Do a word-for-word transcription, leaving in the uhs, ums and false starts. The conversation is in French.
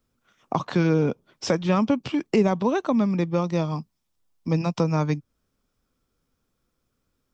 Alors que ça devient un peu plus élaboré quand même, les burgers, hein. Maintenant, t'en as avec